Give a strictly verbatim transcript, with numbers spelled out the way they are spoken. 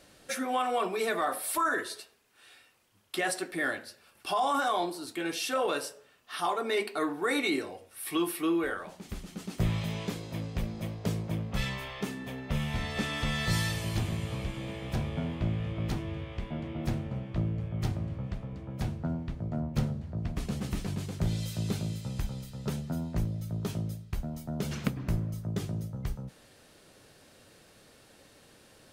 Archery one oh one, we have our first guest appearance. Paul Helms is going to show us how to make a radial flu-flu arrow.